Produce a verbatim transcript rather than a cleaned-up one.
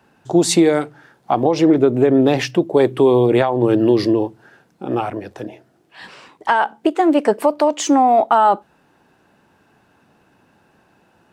Дискусия, а можем ли да дадем нещо, което реално е нужно на армията ни? А, питам ви какво точно... А...